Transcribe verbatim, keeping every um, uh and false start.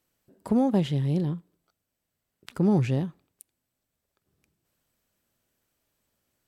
Comment on va gérer là ? Comment on gère ?